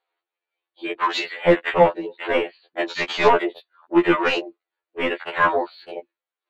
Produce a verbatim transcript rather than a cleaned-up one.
He put his head cloth in place and secured it with a ring made of camel skin.